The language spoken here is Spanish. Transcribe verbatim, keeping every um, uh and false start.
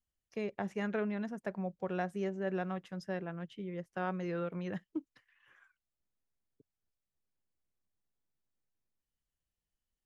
que hacían reuniones hasta como por las diez de la noche, once de la noche, y yo ya estaba medio dormida.